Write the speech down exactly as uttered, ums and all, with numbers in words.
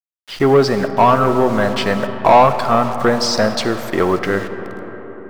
He was an honorable mention All-Conference center fielder.